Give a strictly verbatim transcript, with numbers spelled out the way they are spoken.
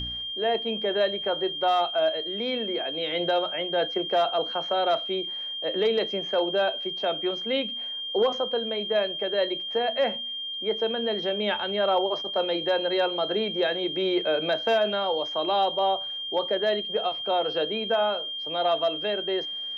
لكن كذلك ضد ليل يعني عند عند تلك الخسارة في ليلة سوداء في الشامبيونز ليج. وسط الميدان كذلك تائه، يتمنى الجميع أن يرى وسط ميدان ريال مدريد يعني بمثانة وصلابة وكذلك بأفكار جديدة. سنرى فالفيردي